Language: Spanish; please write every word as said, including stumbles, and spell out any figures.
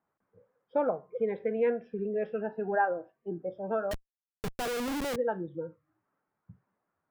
Solo quienes tenían sus ingresos asegurados en pesos oro estaban libres de la misma.